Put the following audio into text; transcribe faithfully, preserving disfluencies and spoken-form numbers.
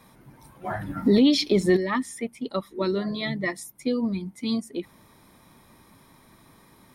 Liege is the last city of Wallonia that still maintains a